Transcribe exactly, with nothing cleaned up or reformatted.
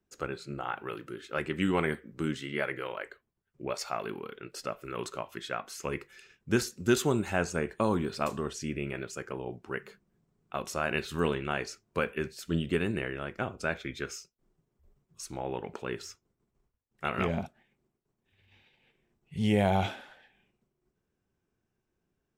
but it's not really bougie. Like if you want to bougie, you got to go like West Hollywood and stuff in those coffee shops. Like this, this one has like, oh, it's outdoor seating and it's like a little brick outside. And it's really nice, but it's when you get in there, you're like, oh, it's actually just a small little place. I don't know. Yeah. Yeah.